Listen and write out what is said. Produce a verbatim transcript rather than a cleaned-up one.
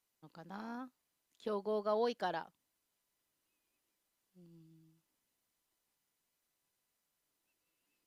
のかな。競合が多いから。うん